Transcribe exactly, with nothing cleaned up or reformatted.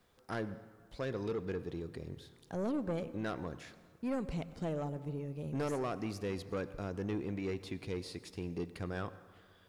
I played a little bit of video games. A little bit? Not much. You don't pay, play a lot of video games? Not a lot these days, but uh, the new N B A two K sixteen did come out.